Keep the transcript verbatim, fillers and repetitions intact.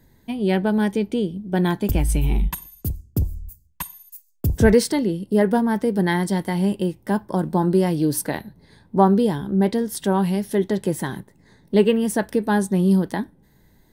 yerba mate tea बनाते कैसे हैं? ट्रेडिशनली yerba mate बनाया जाता है एक कप और बॉम्बिया यूज़ कर। बॉम्बिया मेटल स्ट्रॉ है फिल्टर के साथ, लेकिन ये सबके पास नहीं होता।